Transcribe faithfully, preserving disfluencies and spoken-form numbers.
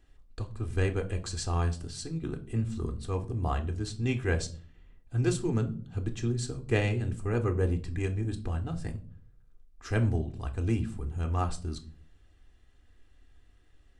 Doctor Weber exercised a singular influence over the mind of this negress, and this woman, habitually so gay and forever ready to be amused by nothing, trembled like a leaf when her masters